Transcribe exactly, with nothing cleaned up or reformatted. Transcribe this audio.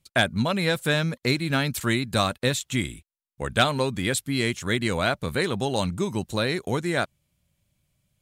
at money f m eight nine three dot s g or download the S B H radio app available on Google Play or the App